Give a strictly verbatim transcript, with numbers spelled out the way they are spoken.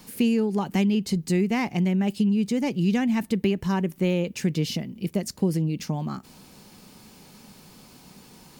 feel like they need to do that and they're making you do that, you don't have to be a part of their tradition if that's causing you trauma.